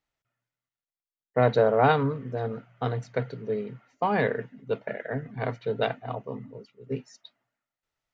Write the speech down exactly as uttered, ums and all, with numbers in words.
Raja Ram then unexpectedly fired the pair after that album was released.